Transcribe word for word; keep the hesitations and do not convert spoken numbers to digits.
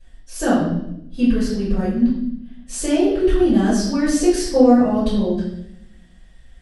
So, he briskly brightened, say between us we're six four all told.